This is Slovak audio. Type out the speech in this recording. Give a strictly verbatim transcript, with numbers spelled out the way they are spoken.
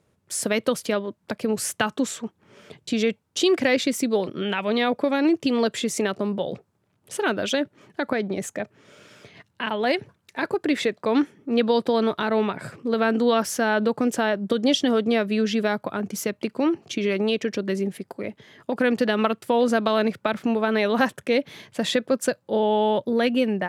svetosti alebo takému statusu. Čiže čím krajšie si bol navoňavkovaný, tým lepšie si na tom bol. Sranda, že? Ako aj dneska. Ale ako pri všetkom, nebolo to len o arómach. Levandula sa dokonca do dnešného dňa využíva ako antiseptikum, čiže niečo, čo dezinfikuje. Okrem teda mŕtvol zabalených v parfumovanej látke sa šepoce o legendách